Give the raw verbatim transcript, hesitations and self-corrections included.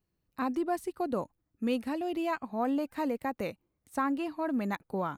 ᱟᱹᱫᱤᱵᱟᱹᱥᱤ ᱠᱚᱫᱚ ᱢᱮᱜᱷᱟᱞᱚᱭ ᱨᱮᱭᱟᱜ ᱦᱚᱲ ᱞᱮᱠᱷᱟ ᱞᱮᱠᱟᱛᱮ ᱥᱟᱸᱜᱮ ᱦᱚᱲ ᱢᱮᱱᱟᱜ ᱠᱚᱣᱟ ᱾